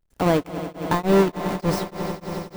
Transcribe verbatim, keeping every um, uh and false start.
like, I just